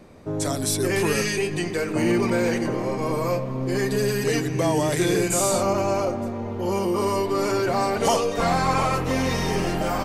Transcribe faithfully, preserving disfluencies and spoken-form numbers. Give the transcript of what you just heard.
Time to say a prayer. Anything that we will make it up. Maybe bow our heads. Oh, but I know. Huh.